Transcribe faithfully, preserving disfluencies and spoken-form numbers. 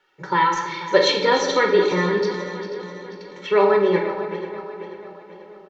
class, but she does toward the end throw in the